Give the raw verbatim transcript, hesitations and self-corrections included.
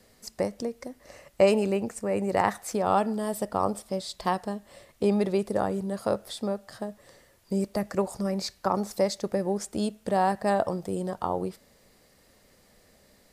ins Bett legen, eine links und eine rechts in die Arme nehmen, sie ganz fest haben, immer wieder an ihren Köpfen schmecken, mir den Geruch noch einmal ganz fest und bewusst einprägen und ihnen alle